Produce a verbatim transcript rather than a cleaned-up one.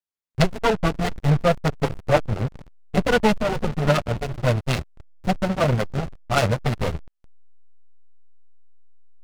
Digital public infrastructure సేవలను ఇతర దేశాలకు కూడా అందించడానికి సిద్ధంగా ఉన్నట్లు ఆయన తెలిపారు.